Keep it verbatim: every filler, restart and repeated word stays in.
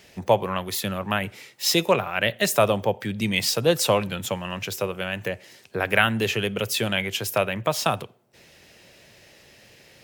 un po' per una questione ormai secolare, è stata un po' più dimessa del solito. Insomma, non c'è stata ovviamente la grande celebrazione che c'è stata in passato.